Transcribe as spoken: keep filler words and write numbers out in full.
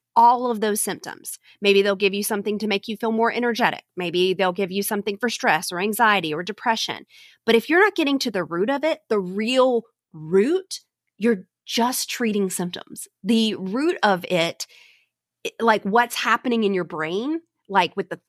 all of those symptoms. Maybe they'll give you something to make you feel more energetic. Maybe they'll give you something for stress or anxiety or depression. But if you're not getting to the root of it, the real root, you're just treating symptoms. The root of it, like what's happening in your brain, like with the